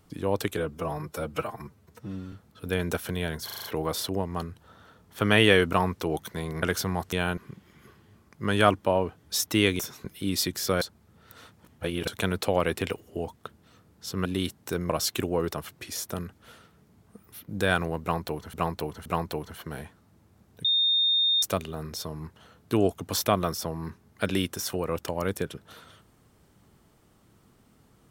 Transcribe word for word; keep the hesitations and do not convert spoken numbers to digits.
jag tycker det är brant är brant. Mm. Så det är en definieringsfråga så, men för mig är ju brantåkning liksom att jag med hjälp av steg i success så kan du ta dig till åk som är lite bara skrå utanför pisten. Det är nog brantåkning för brantåkning för brantåkning för mig. Ställen som du åker på ställen som är lite svårare att ta dig till.